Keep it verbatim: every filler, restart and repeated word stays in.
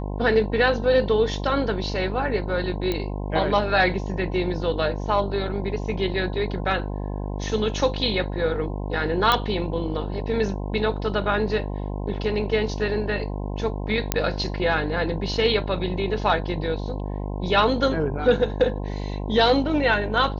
Hani biraz böyle doğuştan da bir şey var ya, böyle bir Evet. Allah vergisi dediğimiz olay. Sallıyorum, birisi geliyor diyor ki ben şunu çok iyi yapıyorum. Yani ne yapayım bununla? Hepimiz bir noktada bence ülkenin gençlerinde çok büyük bir açık yani. Hani bir şey yapabildiğini fark ediyorsun. Yandın. Evet, aynen. Yandın yani. Ne